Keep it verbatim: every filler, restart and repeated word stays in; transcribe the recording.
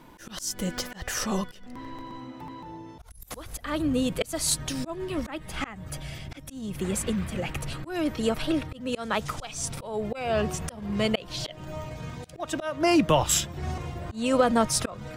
trusted that frog. What I need is a strong right hand, a devious intellect, worthy of helping me on my quest for world domination. What about me, boss? You are not strong.